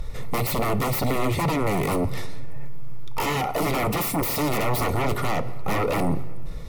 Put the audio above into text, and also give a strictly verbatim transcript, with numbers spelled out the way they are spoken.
Next thing you know, basically you're hitting me, and I, you know, just from seeing it, I was like, holy crap, I, and